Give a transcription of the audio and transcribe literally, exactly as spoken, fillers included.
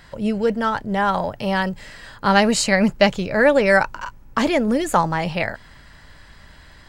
You would not know. And um, I was sharing with Becky earlier, I didn't lose all my hair.